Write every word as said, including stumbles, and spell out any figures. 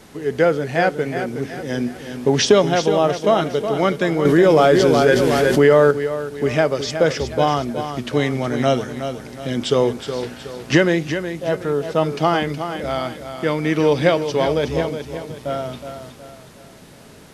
It doesn't happen, and, and but we still have a lot of fun. But the one thing we realize is that we are we have a special bond between one another. And so, Jimmy, after some time, uh, you know, need a little help. So I'll let him. Uh,